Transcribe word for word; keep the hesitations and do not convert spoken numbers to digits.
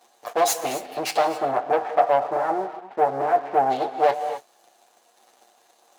Crosby entstanden noch Live-Aufnahmen für Mercury Records.